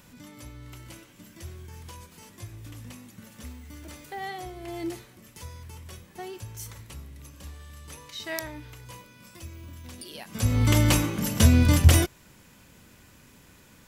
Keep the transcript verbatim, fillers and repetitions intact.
Open. Right. Sure. Yeah.